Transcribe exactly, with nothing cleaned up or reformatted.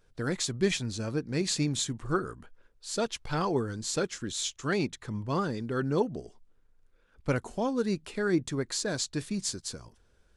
Their exhibitions of it may seem superb. Such power and such restraint combined are noble. But equality carried to excess defeats itself.